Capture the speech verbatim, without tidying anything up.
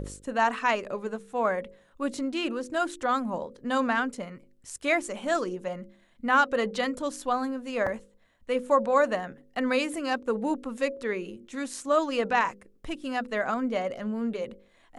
depths to that height over the ford, which indeed was no stronghold, no mountain, scarce a hill even, not but a gentle swelling of the earth, they forbore them, and raising up the whoop of victory, drew slowly aback, picking up their own dead and wounded,